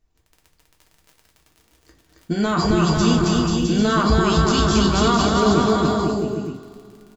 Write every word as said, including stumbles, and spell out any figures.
Нахуй идите, нахуй идите, нахуй.